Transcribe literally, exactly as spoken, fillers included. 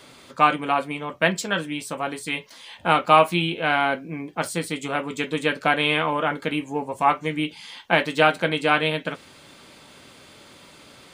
सरकारी मुलाजमीन और पेंशनर्स भी इस हवाले से काफ़ी अरसे से जो है वो जद्दोजहद कर रहे हैं और अनकरीब वो वफाक में भी एहतजाज करने जा रहे हैं।